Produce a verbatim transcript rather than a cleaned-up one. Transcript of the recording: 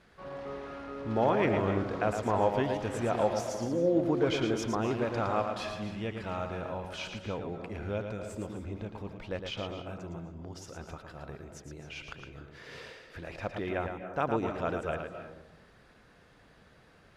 Moin und erstmal hoffe ich, dass ihr auch so wunderschönes Maiwetter habt, wie wir gerade auf Spiekeroog. Ihr hört das noch im Hintergrund plätschern, also man muss einfach gerade ins Meer springen. Vielleicht habt ihr ja, da wo ihr gerade seid,